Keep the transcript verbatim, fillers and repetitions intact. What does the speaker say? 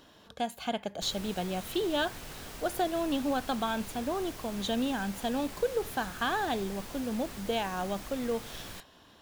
بودكاست حركة الشبيبة اليافية. وصالوني هو طبعا صالونكم جميعا، صالون كله فعال وكله مبدع وكله